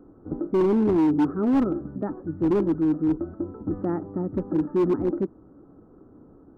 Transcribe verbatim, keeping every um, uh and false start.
ta wannan muhawarar da Zainabu Dodo ita ta kasance ma'aikaci